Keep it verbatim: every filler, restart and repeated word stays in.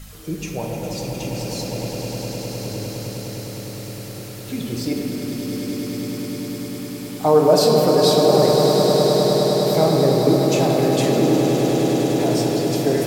Each one of us in Jesus' name. Please be seated. Our lesson for this morning, found in Luke chapter two, has its very